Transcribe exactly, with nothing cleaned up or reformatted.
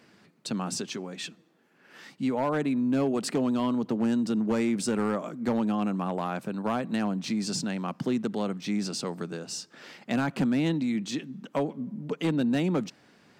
to my situation. You already know what's going on with the winds and waves that are going on in my life. And right now, in Jesus' name, I plead the blood of Jesus over this. And I command you, in the name of